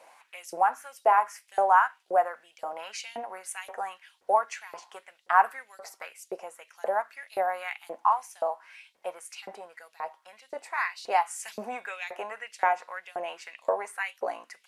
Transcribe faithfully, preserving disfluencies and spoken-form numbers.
is once those bags fill up, whether it be donation, recycling, or trash, get them out of your workspace because they clutter up your area, and also it is tempting to go back into the trash. Yes, some of you go back into the trash or donation or recycling to